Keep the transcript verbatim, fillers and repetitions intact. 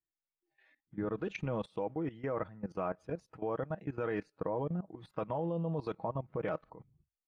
Юридичною особою є організація, створена і зареєстрована у встановленому законом порядку.